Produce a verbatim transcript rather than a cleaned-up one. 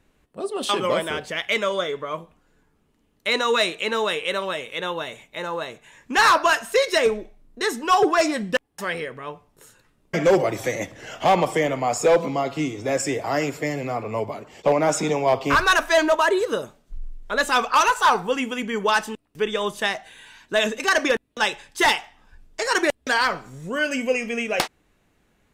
What's my shit? I'm going right now, chat. Ain't no way, bro. Ain't no way. Ain't no way. Ain't no way. Ain't no way. Ain't no way. Nah, but C J, there's no way you're done right here, bro. Ain't nobody fan. I'm a fan of myself and my kids. That's it. I ain't fanning out of nobody. So when I see them walk in, I'm not a fan of nobody either. Unless I, unless I really, really be watching videos, chat. Like it gotta be a like chat. It gotta be a that I really, really, really like.